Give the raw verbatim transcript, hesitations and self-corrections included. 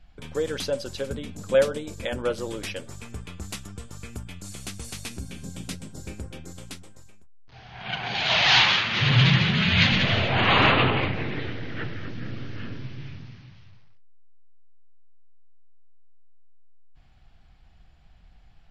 with greater sensitivity, clarity, and resolution.